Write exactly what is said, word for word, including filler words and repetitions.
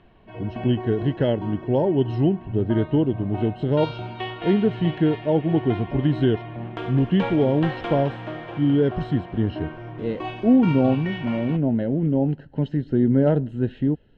Como explica Ricardo Nicolau, o adjunto da diretora do Museu de Serralves, ainda fica alguma coisa por dizer. No título há um espaço que é preciso preencher. É o nome, não é um nome, é o nome que constitui o maior desafio.